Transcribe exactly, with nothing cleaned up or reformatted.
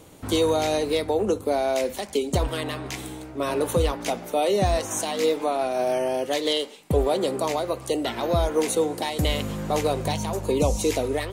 Chiều uh, Gear bốn được uh, phát triển trong hai năm mà Luffy học tập với uh, Sai và Rayleigh cùng với những con quái vật trên đảo uh, Rusukaina bao gồm cá sấu, khỉ đột, sư tử, rắn.